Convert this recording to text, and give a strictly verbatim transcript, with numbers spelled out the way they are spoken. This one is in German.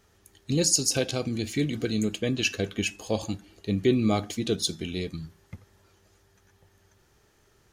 In letzter Zeit haben wir viel über die Notwendigkeit gesprochen, den Binnenmarkt wiederzubeleben.